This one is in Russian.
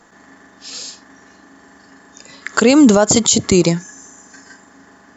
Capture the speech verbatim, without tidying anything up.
крым двадцать четыре